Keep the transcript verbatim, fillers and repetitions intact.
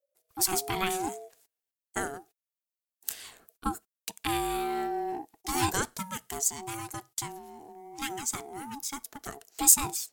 och sen spela in. Mm. Och eh, det har gått en vecka sedan, det har gått eh, länge sedan, nu har vi inte sett på ett tag. Precis.